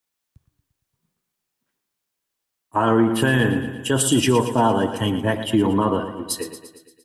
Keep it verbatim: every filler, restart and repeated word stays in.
"I returned just as your father came back to your mother," he said.